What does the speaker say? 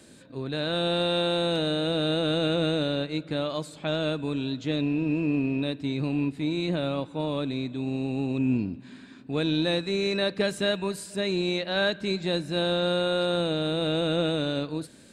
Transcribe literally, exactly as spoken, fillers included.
أولئك أصحاب الجنة هم فيها خالدون والذين كسبوا السيئات جزاء